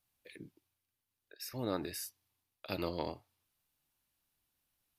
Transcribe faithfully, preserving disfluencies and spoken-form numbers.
そうなんです。あの、